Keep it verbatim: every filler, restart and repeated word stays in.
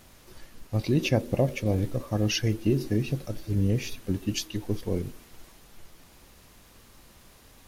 В отличие от прав человека, хорошие идеи зависят от изменяющихся политических условий.